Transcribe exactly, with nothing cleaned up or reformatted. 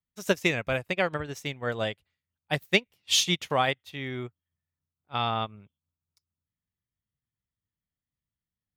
since I've seen it, but I think I remember the scene where like I think she tried to um